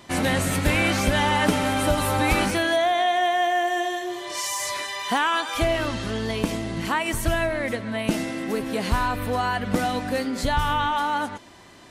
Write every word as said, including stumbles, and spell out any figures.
Jsme speechless, so speechless. I can't believe how you slurred at me with your half-wide broken jaw.